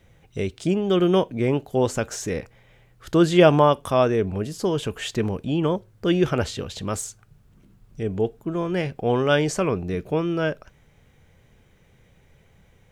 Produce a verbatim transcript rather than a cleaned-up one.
えー、Kindle の原稿作成、太字やマーカーで文字装飾してもいいのという話をします。えー、僕のね、オンラインサロンでこんな